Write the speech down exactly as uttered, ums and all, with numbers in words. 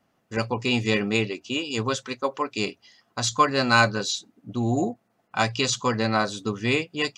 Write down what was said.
Já coloquei em vermelho aqui e eu vou explicar o porquê. As coordenadas do U, aqui as coordenadas do V e aqui